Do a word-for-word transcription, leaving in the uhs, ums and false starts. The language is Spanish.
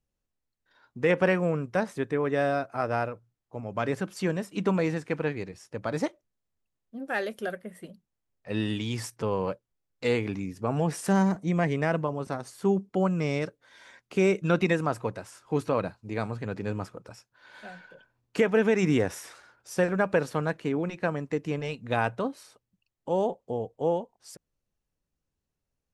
De preguntas, yo te voy a, a dar como varias opciones y tú me dices qué prefieres. ¿Te parece? Vale, claro que sí. Listo, Eglis. Vamos a imaginar, vamos a suponer que no tienes mascotas. Justo ahora, digamos que no tienes mascotas. Ok. ¿Qué preferirías? ¿Ser una persona que únicamente tiene gatos o, o, o